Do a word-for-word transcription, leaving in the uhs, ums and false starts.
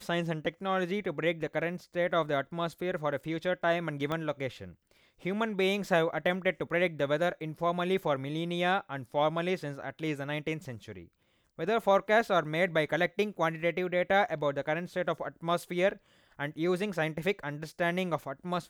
science and technology to predict the current state of the atmosphere for a future time and given location. Human beings have attempted to predict the weather informally for millennia and formally since at least the nineteenth century. Weather forecasts are made by collecting quantitative data about the current state of atmosphere and using scientific understanding of atmos-